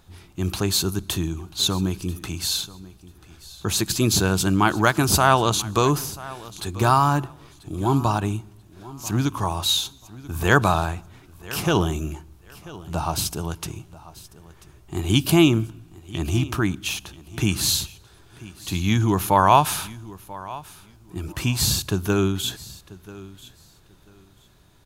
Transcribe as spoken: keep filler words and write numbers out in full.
in place of the two, so making peace. Verse sixteen says, and might reconcile us both to God in one body through the cross, thereby killing the hostility. And he came and he preached peace to you who are far off, and peace to those